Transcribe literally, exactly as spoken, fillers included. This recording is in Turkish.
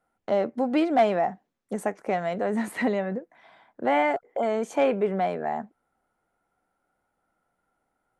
Eee, bu bir meyve. Yasaklı kelimeydi, o yüzden söyleyemedim ve, eee, şey bir meyve